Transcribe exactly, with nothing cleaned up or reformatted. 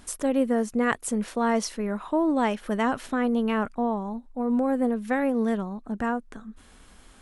Study those gnats and flies for your whole life without finding out all, or more than a very little, about them.